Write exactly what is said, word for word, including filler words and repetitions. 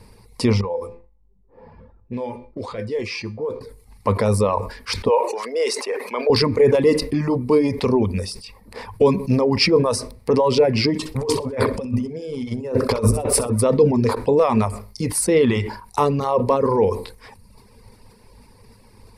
тяжелым. Но уходящий год показал, что вместе мы можем преодолеть любые трудности. Он научил нас продолжать жить в условиях пандемии и не отказаться от задуманных планов и целей, а наоборот,